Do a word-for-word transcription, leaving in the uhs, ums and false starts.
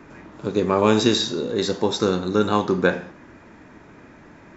okay my one says is a poster learn how to bet